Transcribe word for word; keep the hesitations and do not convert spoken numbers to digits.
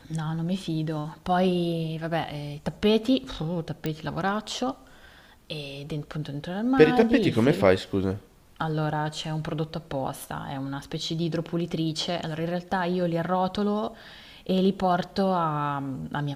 No, non mi fido. Poi, vabbè, eh, i tappeti, uh, tappeti lavoraccio, e dentro, appunto dentro gli Per i armadi, tappeti il come fai, frigo. scusa? Allora c'è un prodotto apposta, è una specie di idropulitrice. Allora in realtà io li arrotolo e li porto a, a mia